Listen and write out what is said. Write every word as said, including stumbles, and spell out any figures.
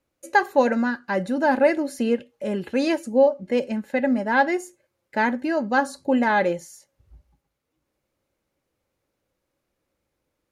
Esta forma ayuda a reducir el riesgo de enfermedades cardiovasculares.